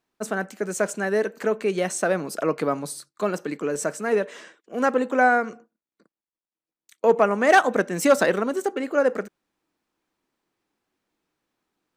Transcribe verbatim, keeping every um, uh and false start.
Los fanáticos de Zack Snyder, creo que ya sabemos a lo que vamos con las películas de Zack Snyder. Una película o palomera o pretenciosa. Y realmente esta película de pretenciosa